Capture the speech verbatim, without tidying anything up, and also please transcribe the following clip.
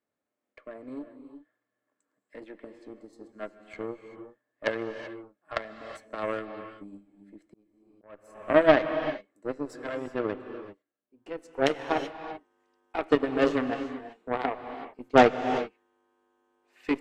twenty. As you can see, this is not true. Every R M S power would be fifty watts. Alright, this is how you do it. It gets quite hot after the measurement. Wow, it's like